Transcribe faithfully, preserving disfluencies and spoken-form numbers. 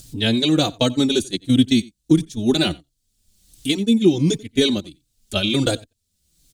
ഞങ്ങളുടെ അപ്പാർട്ട്മെന്റിലെ സെക്യൂരിറ്റി ഒരു ചൂടനാണ്. എന്തെങ്കിലും ഒന്ന് കിട്ടിയാൽ മതി തല്ലുണ്ടാക്കാൻ.